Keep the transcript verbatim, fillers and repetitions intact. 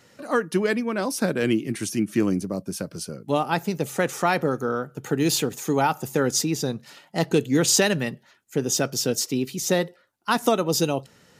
Or do anyone else had any interesting feelings about this episode? Well, I think that Fred Freiberger, the producer throughout the third season, echoed your sentiment for this episode, Steve. He said, I thought it was an